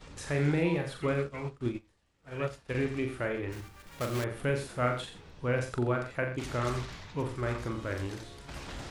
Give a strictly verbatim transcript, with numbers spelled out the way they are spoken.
As I may as well own to it, I was terribly frightened, but my first thoughts were as to what had become of my companions.